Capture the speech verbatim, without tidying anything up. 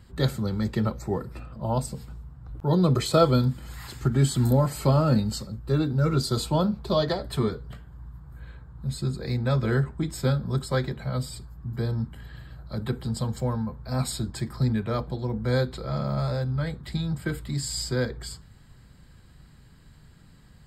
Definitely making up for it. Awesome. Roll number seven is producing more finds. I didn't notice this one till I got to it. This is another wheat cent. Looks like it has been uh, dipped in some form of acid to clean it up a little bit. Uh, nineteen fifty-six.